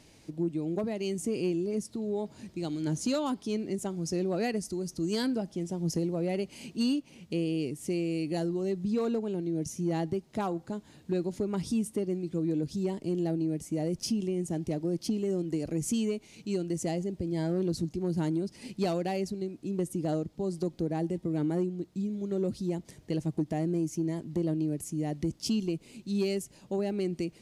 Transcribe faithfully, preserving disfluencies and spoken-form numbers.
Un guaviarense, él estuvo, digamos, nació aquí en, en San José del Guaviare, estuvo estudiando aquí en San José del Guaviare y eh, se graduó de biólogo en la Universidad de Cauca, luego fue magíster en microbiología en la Universidad de Chile, en Santiago de Chile, donde reside y donde se ha desempeñado en los últimos años, y ahora es un investigador postdoctoral del programa de inmunología de la Facultad de Medicina de la Universidad de Chile, y es obviamente